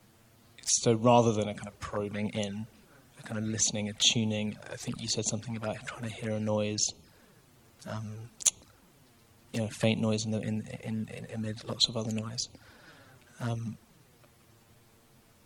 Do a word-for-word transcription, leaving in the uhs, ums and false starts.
so rather than a kind of probing in, a kind of listening, a tuning, I think you said something about trying to hear a noise, um, you know, faint noise in the in, in, in amid lots of other noise. Um,